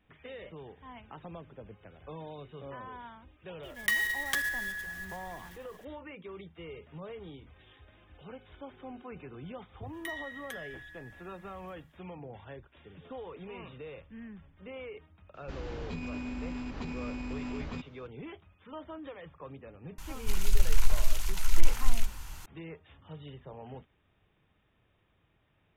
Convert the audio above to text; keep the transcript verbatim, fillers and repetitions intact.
て、朝マック食べてたから。ああ、そうそう。だから、お会いしたんですよね。だから神戸駅降りて、前に、あれ津田さんっぽいけど、いや、そんなはずはない。確かに津田さんはいつももう早く来てる。そう、イメージで。で、あの、まあね、僕は追い越し業に、え津田さんじゃないですかみたいな、めっちゃギリギリじゃないですかって言って、で、はじりさんはもう、